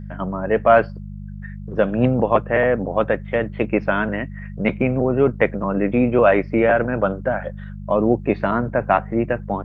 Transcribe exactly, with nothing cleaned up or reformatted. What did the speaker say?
हमारे पास जमीन बहुत है, बहुत अच्छे अच्छे किसान हैं, लेकिन वो जो टेक्नोलॉजी जो आईसीआर में बनता है और वो किसान तक आखिरी तक पहुंच